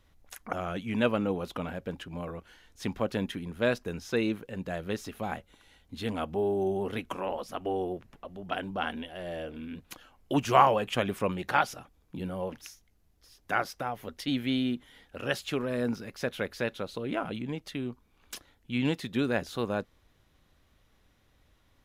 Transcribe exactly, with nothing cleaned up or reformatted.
Uh, you never know what's going to happen tomorrow. It's important to invest and save and diversify. Njengabo Rick Ross, abo abo Banban, um, Ujwao actually from Mikasa. You know, that stuff for T V, restaurants, et cetera, et cetera. So yeah, you need to, you need to do that so that